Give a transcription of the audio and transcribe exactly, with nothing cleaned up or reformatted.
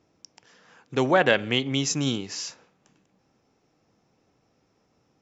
the weather made me sneeze